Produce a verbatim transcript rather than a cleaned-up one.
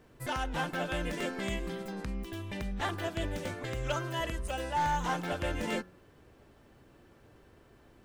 Anta veni le queen, anta veni le queen, long ari tswalla, anta veni le